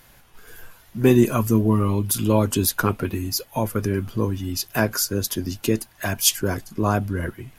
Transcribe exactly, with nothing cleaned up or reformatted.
Many of the world's largest companies offer their employees access to the GetAbstract library.